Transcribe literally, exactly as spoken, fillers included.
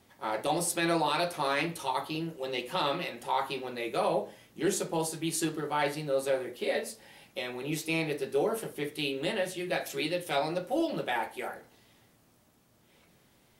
Uh, don't spend a lot of time talking when they come and talking when they go. You're supposed to be supervising those other kids, and when you stand at the door for fifteen minutes, you've got three that fell in the pool in the backyard.